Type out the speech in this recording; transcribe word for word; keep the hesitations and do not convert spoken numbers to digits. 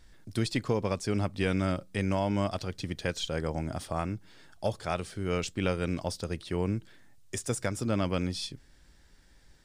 Durch die Kooperation habt ihr eine enorme Attraktivitätssteigerung erfahren, auch gerade für Spielerinnen aus der Region. Ist das Ganze dann aber nicht